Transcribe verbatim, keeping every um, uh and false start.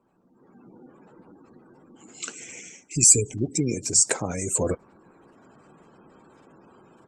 He said, looking at the sky for